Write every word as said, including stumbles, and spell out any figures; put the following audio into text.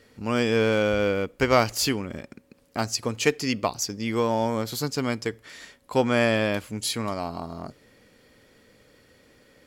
eh, preparazione, anzi concetti di base, dico sostanzialmente come funziona la